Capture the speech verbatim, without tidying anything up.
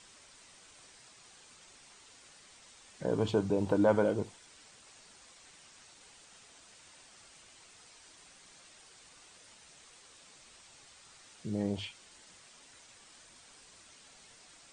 يا باشا ده انت اللعبة لعبتك. ماشي.